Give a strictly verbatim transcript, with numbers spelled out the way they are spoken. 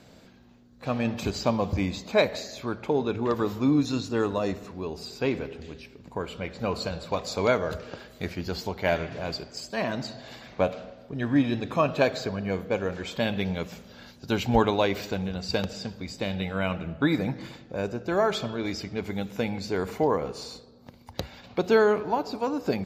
come into some of these texts, we're told that whoever loses their life will save it, which of course makes no sense whatsoever if you just look at it as it stands. But when you read it in the context and when you have a better understanding of that there's more to life than, in a sense, simply standing around and breathing, uh, that there are some really significant things there for us. But there are lots of other things